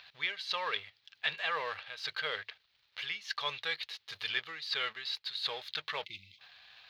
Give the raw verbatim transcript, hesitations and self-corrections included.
We're sorry. An error has occurred. Please contact the delivery service to solve the problem.